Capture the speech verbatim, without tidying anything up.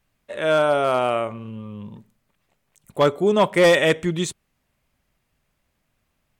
ehm, qualcuno che è più disposto